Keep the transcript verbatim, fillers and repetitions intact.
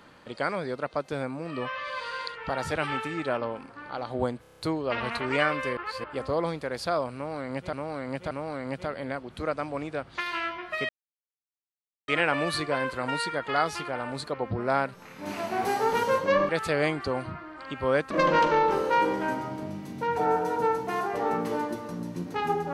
americanos y de otras partes del mundo para hacer transmitir a, lo, a la juventud, a los estudiantes y a todos los interesados, ¿no? En esta, no, en esta, no, en esta, en la cultura tan bonita que tiene la música, entre la música clásica, la música popular. Este evento y poder